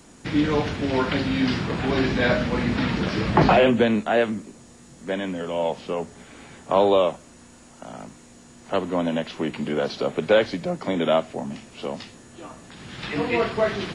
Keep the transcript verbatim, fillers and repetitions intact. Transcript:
Or have you avoided that? What do you think of it? I haven't been. I haven't been in there at all. So I'll uh, uh, probably go in there next week and do that stuff. But actually, Doug cleaned it out for me. So. John, one more question.